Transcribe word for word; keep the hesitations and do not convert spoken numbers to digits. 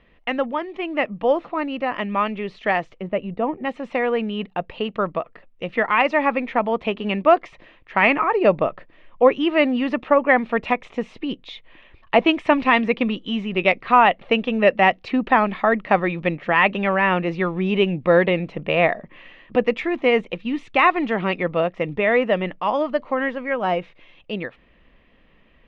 And the one thing that both Juanita and Manju stressed is that you don't necessarily need a paper book. If your eyes are having trouble taking in books, try an audiobook, or even use a program for text-to-speech. I think sometimes it can be easy to get caught thinking that that two-pound hardcover you've been dragging around is your reading burden to bear. But the truth is, if you scavenger hunt your books and bury them in all of the corners of your life, in your